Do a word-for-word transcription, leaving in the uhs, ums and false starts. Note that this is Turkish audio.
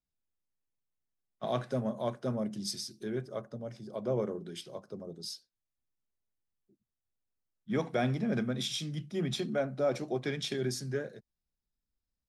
Ha, Akdamar, Akdamar Kilisesi. Evet, Akdamar Kilisesi. Ada var orada işte, Akdamar Adası. Yok, ben gidemedim. Ben iş için gittiğim için ben daha çok otelin çevresinde